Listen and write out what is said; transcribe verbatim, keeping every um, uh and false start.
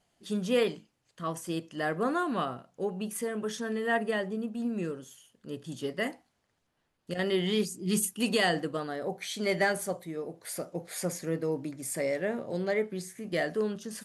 İkinci el tavsiye ettiler bana ama o bilgisayarın başına neler geldiğini bilmiyoruz neticede. Yani ris- riskli geldi bana. O kişi neden satıyor o kısa, o kısa sürede o bilgisayarı? Onlar hep riskli geldi. Onun için